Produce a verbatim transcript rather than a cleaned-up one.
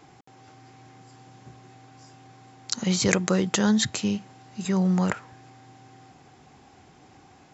азербайджанский юмор